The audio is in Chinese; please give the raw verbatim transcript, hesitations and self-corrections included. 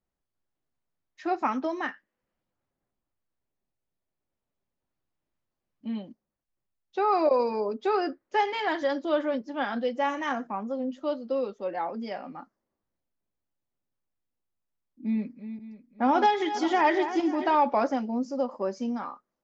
车房都卖。嗯，就就在那段时间做的时候，你基本上对加拿大的房子跟车子都有所了解了嘛。嗯，嗯嗯，然后但是其实还是进不到保险公司的核心啊。